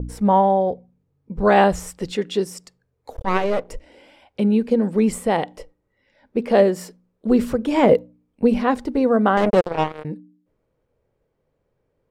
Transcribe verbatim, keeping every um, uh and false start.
small breaths, that you're just quiet and you can reset. Because we forget, we have to be reminded on